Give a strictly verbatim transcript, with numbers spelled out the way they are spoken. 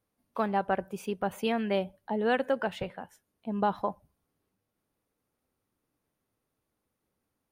Con la participación de Alberto Callejas, en bajo.